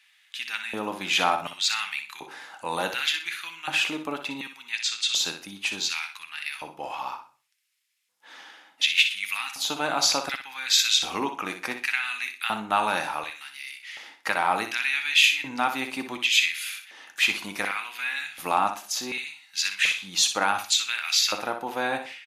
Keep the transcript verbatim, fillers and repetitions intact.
ti Danielovi žádnou záminku, leda, že bychom našli proti němu něco, co se týče zákona jeho boha. Říští vládcové a satrapové se zhlukli ke králi a naléhali na něj. Králi Darjaveši, navěky buď živ. Všichni králové, vládci, zemští správcové a satrapové